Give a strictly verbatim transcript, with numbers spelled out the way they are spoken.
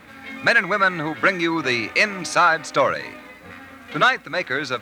Men and women who bring you the inside story. Tonight, the makers of